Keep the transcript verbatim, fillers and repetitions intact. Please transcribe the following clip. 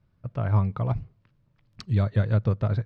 tai hankala. Ja, ja, ja tota, se,